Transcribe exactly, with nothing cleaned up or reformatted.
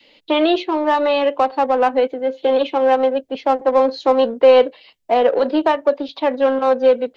শ্রেণী সংগ্রামের কথা বলা হয়েছে, যে শ্রেণী সংগ্রামে যে কৃষক এবং শ্রমিকদের এর অধিকার প্রতিষ্ঠার জন্য যে